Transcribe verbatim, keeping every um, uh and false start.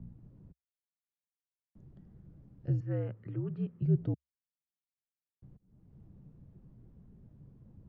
The Люди ютуб.